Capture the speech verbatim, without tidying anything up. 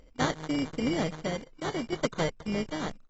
Not too, to me, I said, not a difficult to make up.